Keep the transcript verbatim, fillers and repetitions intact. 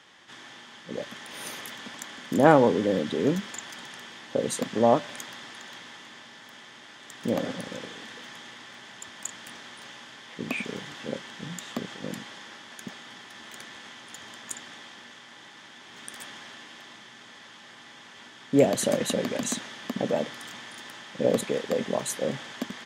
Okay. Now what we're going to do, place a block. No, no, no, no. Pretty sure it's like this. Yeah, sorry, sorry guys. My bad. I always get like lost there.